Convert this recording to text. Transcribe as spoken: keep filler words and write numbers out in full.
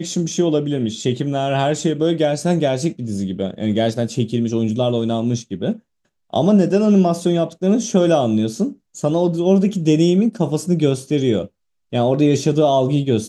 action bir şey olabilirmiş. Çekimler her şey böyle gerçekten gerçek bir dizi gibi. Yani gerçekten çekilmiş oyuncularla oynanmış gibi. Ama neden animasyon yaptıklarını şöyle anlıyorsun. Sana o- oradaki deneyimin kafasını gösteriyor. Yani orada yaşadığı algıyı gösteriyor.